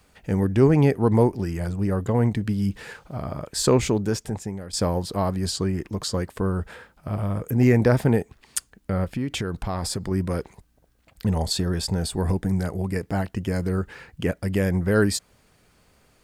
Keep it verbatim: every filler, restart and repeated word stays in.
And we're doing it remotely as we are going to be uh, social distancing ourselves, obviously, it looks like for uh, in the indefinite uh, future, possibly. But in all seriousness, we're hoping that we'll get back together, get again, very